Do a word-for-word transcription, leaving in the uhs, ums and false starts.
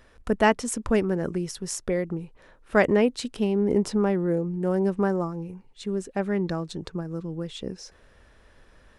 But that disappointment at least was spared me, for at night she came into my room, knowing of my longing. She was ever indulgent to my little wishes.